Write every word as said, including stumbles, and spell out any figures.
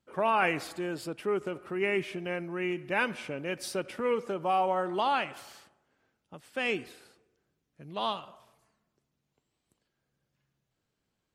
Christ is the truth of creation and redemption. It's the truth of our life, of faith and love.